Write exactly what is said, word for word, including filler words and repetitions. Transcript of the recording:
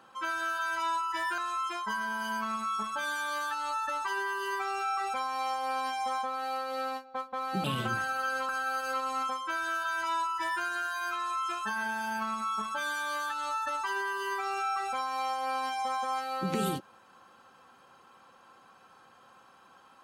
Name. Beat.